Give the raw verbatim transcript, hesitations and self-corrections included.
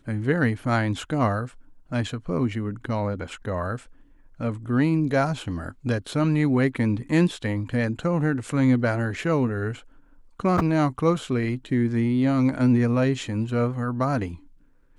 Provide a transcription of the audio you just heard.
a very fine scarf, I suppose you would call it a scarf, of green gossamer that some new wakened instinct had told her to fling about her shoulders, clung now closely to the young undulations of her body.